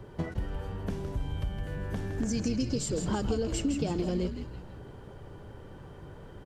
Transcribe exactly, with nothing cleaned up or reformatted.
जी TV के show भाग्य लक्ष्मी के आने वाले